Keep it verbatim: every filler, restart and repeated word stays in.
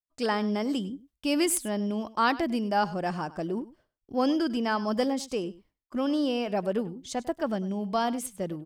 ಕ್ಲಾನ್‌ನಲ್ಲಿ ಕಿವಿಸ್‌ರನ್ನು ಆಟದಿಂದ ಹೊರಹಾಕಲು ಒಂದು ದಿನ ಮೊದಲಷ್ಟೇ ಕ್ರೊನಿಯೆ ರವರು ಶತಕವನ್ನು ಬಾರಿಸಿದರು.